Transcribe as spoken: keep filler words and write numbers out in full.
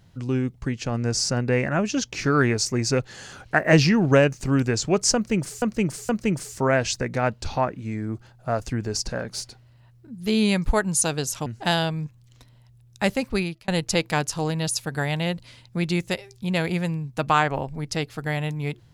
Luke preach on this Sunday, and I was just curious, Lisa, as you read through this, what's something something something fresh that God taught you uh, through this text? The importance of His hope. Um, I think we kind of take God's holiness for granted. We do, th- you know, even the Bible we take for granted. And you